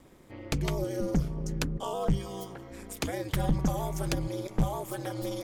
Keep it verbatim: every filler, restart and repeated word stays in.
Do you, oh you, spend time over to me, over to me,